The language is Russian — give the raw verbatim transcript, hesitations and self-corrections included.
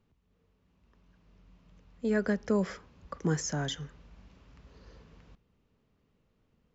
я готов к массажу